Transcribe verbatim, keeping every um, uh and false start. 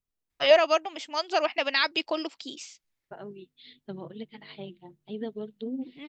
طيارة برضو مش منظر واحنا بنعبي كله في كيس. قوي. طب اقول لك على حاجه، عايزه برضو